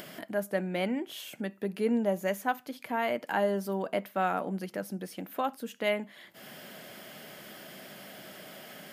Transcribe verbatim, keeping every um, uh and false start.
dass der Mensch mit Beginn der Sesshaftigkeit, also etwa, um sich das ein bisschen vorzustellen,